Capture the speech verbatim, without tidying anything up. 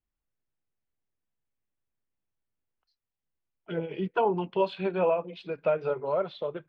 É, então, não posso revelar muitos detalhes agora, só